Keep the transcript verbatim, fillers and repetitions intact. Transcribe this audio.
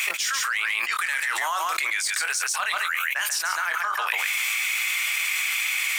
In True Green, you can have your lawn looking as good as a putting green. That's not hyperbole.